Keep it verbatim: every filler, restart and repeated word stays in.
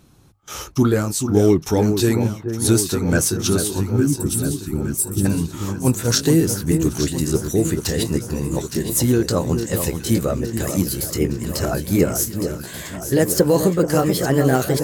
Du lernst Role Prompting, System Messages und Möglichkeiten kennen und verstehst, wie du durch diese Profitechniken noch gezielter und effektiver mit K I-Systemen interagierst. Letzte Woche bekam ich eine Nachricht